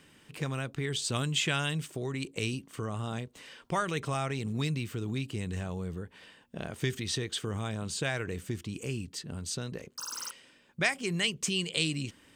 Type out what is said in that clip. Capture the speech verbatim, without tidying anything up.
Coming up here, sunshine, forty-eight for a high. Partly cloudy and windy for the weekend, however. Uh, fifty-six for a high on Saturday, fifty-eight on Sunday. Back in nineteen eighty,